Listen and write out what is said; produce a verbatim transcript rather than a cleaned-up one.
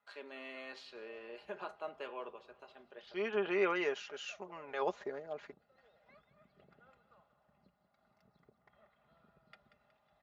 Genes eh, bastante gordos estas empresas. Sí, sí, sí, oye, es, es un negocio, ¿eh? Al fin.